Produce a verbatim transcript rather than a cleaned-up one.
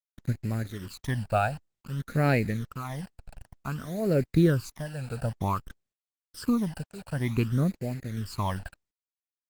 But Marjorie stood by and cried and cried, and all her tears fell into the pot, so that the cookery did not want any salt.